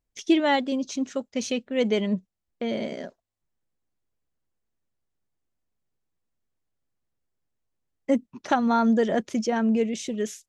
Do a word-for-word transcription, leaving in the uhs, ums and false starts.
Fikir verdiğin için çok teşekkür ederim. Ee, e, tamamdır, atacağım. Görüşürüz.